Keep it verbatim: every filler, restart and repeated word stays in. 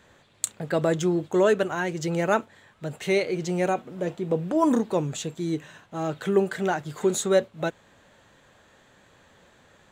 Ka baju kloi ban ai ki jingerap ban the ki jingerap da ki babun rukom shaki klung khna ki khun swet ban